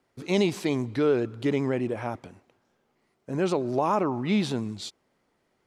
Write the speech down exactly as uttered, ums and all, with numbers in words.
of anything good getting ready to happen. And there's a lot of reasons